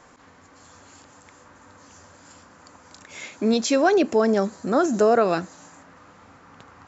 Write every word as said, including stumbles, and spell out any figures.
ничего не понял но здорово